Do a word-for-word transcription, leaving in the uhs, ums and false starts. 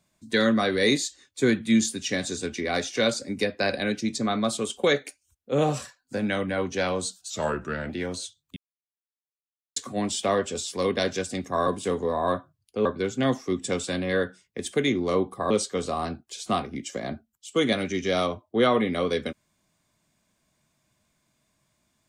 during my race to reduce the chances of G I stress and get that energy to my muscles quick. Ugh, the no-no gels. Sorry, Brandios. Cornstarch, a slow-digesting carbs overall. There's no fructose in here. It's pretty low carb. List goes on. Just not a huge fan. Spring Energy Gel. We already know they've been